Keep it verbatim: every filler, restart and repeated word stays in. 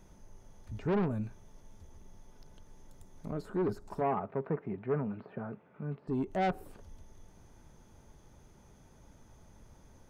Adrenaline. Oh, screw this cloth. I'll take the adrenaline shot. Let's see. F.